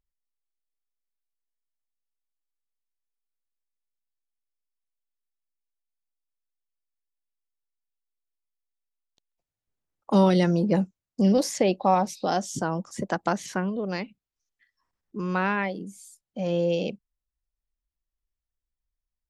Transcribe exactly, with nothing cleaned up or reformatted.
Olha, amiga, eu não sei qual a situação que você está passando, né? Mas é,